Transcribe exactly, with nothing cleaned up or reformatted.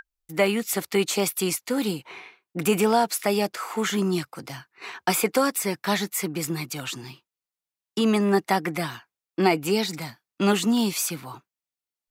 сдаются в той части истории, где дела обстоят хуже некуда, а ситуация кажется безнадежной. Именно тогда надежда нужнее всего.